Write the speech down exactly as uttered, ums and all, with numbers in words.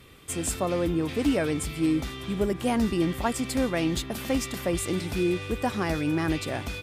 Following your video interview, you will again be invited to arrange a face-to-face interview with the hiring manager.